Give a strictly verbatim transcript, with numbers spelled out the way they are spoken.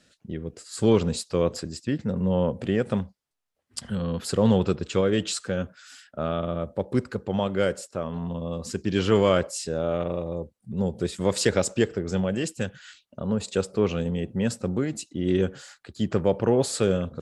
И вот сложная ситуация действительно, но при этом все равно вот эта человеческая попытка помогать, там, сопереживать, ну, то есть во всех аспектах взаимодействия, оно сейчас тоже имеет место быть, и какие-то вопросы,